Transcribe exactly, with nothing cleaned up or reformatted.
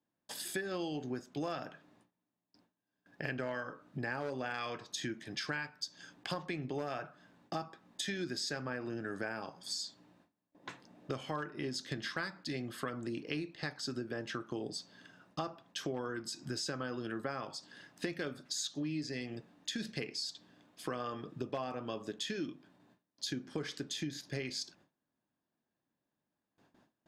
filled with blood and are now allowed to contract, pumping blood up to the semilunar valves. The heart is contracting from the apex of the ventricles up towards the semilunar valves. Think of squeezing toothpaste from the bottom of the tube to push the toothpaste.